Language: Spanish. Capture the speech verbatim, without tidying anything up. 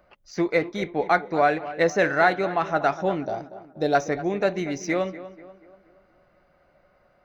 Su equipo actual es el Rayo Majadahonda de la Segunda División